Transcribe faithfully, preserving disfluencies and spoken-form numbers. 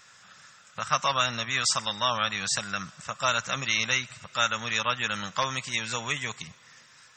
فخطبها النبي صلى الله عليه وسلم فقالت: أمري إليك. فقال: مري رجلا من قومك يزوجك.